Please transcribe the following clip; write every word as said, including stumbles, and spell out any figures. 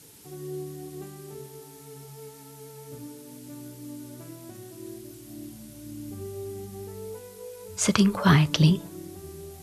Sitting quietly,